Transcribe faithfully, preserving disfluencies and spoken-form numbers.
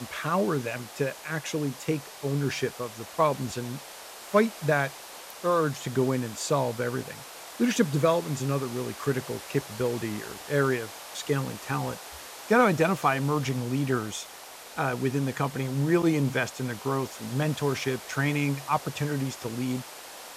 empower them to actually take ownership of the problems and fight that urge to go in and solve everything. Leadership development is another really critical capability or area of scaling talent. You got to identify emerging leaders uh, within the company, really invest in the growth, mentorship, training, opportunities to lead.